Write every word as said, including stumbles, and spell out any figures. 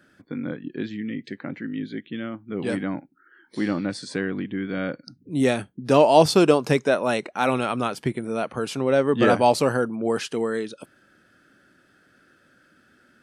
something that is unique to country music, you know, that yeah. we don't we don't necessarily do that. Yeah. Don't also don't take that like, I don't know, I'm not speaking to that person or whatever, but yeah. I've also heard more stories of